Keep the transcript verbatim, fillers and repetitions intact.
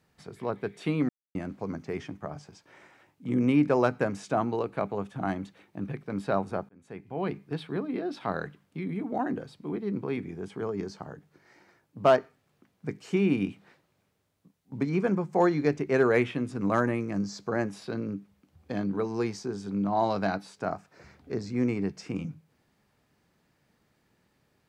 Let the team run the implementation process. You need to let them stumble a couple of times and pick themselves up and say, boy, this really is hard. You, you warned us, but we didn't believe you. This really is hard. But the key, but even before you get to iterations and learning and sprints and, and releases and all of that stuff, is you need a team.